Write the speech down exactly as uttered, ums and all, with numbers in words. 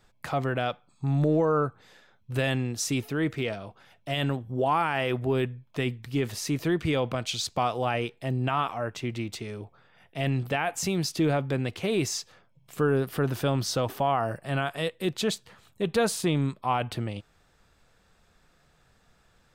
covered up more than C three P O? And why would they give C three P O a bunch of spotlight and not R two D two? And that seems to have been the case for for the film so far. And I, it, it just, it does seem odd to me.